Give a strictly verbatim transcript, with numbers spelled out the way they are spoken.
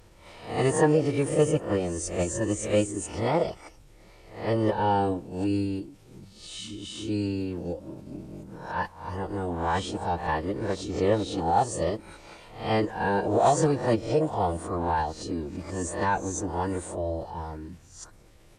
And it's something to do physically in the space, so the space is kinetic. And uh, we, she, she I, I don't know why she thought badminton, but she did, and she loves it. And uh, also we played ping pong for a while too, because that was a wonderful, um,